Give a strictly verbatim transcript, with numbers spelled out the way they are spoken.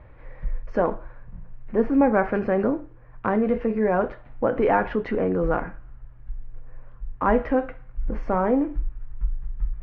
So this is my reference angle. I need to figure out what the actual two angles are. I took the sine